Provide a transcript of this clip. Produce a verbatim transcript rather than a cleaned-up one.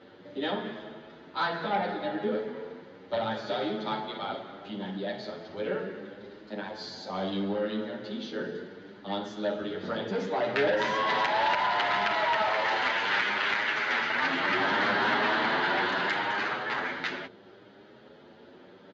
You know, I thought I could never do it. But I saw you talking about P ninety X on Twitter, and I saw you wearing your t-shirt on Celebrity Apprentice like this.